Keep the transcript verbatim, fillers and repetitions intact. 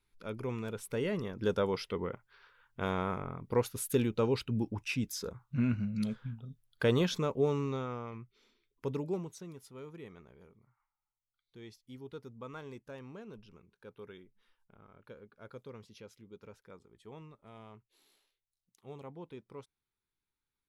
огромное расстояние для того, чтобы а, просто с целью того, чтобы учиться. Mm-hmm. Ну, да. Конечно, он а, по-другому ценит свое время, наверное. То есть и вот этот банальный тайм-менеджмент, который, а, о котором сейчас любят рассказывать, он, а, он работает просто